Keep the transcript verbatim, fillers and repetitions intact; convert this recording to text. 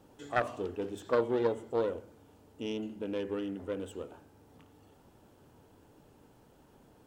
after the discovery of oil in the neighboring Venezuela.